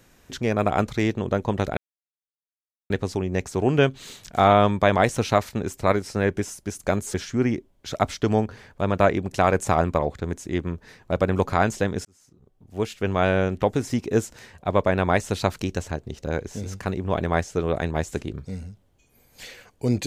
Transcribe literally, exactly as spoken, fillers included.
gegeneinander antreten und dann kommt halt eine Person in die nächste Runde. Ähm, bei Meisterschaften ist traditionell bis, bis ganze Jury-Abstimmung, weil man da eben klare Zahlen braucht, damit es eben, weil bei dem lokalen Slam ist es wurscht, wenn mal ein Doppelsieg ist, aber bei einer Meisterschaft geht das halt nicht. Da ist, mhm. Es kann eben nur eine Meisterin oder einen Meister geben. Mhm. Und